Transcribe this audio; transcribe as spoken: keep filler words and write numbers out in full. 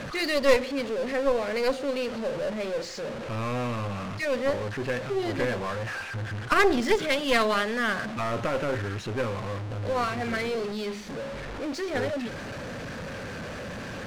对对对 P 主他说玩那个树立口的他也是啊，对我觉得我之前我之前也玩那啊，你之前也玩呐？啊，但但是随便玩玩。哇，还蛮有意思的。你之前那个